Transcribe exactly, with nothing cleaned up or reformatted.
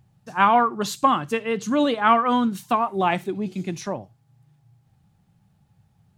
our response. It's really our own thought life that we can control.